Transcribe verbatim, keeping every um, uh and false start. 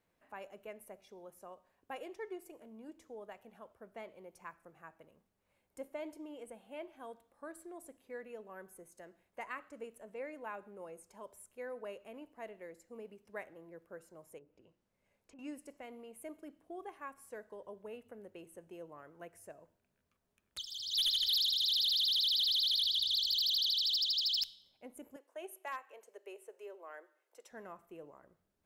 fight against sexual assault by introducing a new tool that can help prevent an attack from happening. Defend Me is a handheld personal security alarm system that activates a very loud noise to help scare away any predators who may be threatening your personal safety. To use Defend Me, simply pull the half circle away from the base of the alarm, like so. And simply place back into the base of the alarm to turn off the alarm.